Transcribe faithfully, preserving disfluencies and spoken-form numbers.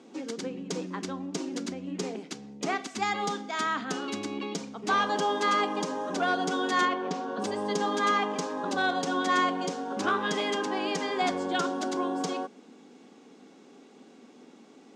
Little baby, I don't need a baby. Let's settle down. My father don't like it, my brother don't like it, my sister don't like it, my mother don't like it. Come on, little baby, let's jump the broomstick.